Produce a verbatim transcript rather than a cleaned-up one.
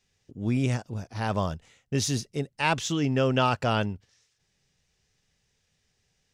we ha- have on. This is an absolutely no knock on